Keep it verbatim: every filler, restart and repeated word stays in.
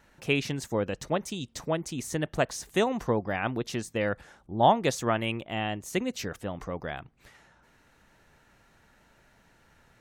for the twenty twenty Cineplex Film Program, which is their longest-running and signature film program.